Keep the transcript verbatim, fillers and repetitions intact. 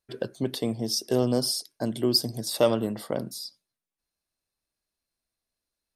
admitting his illness and losing his family and friends.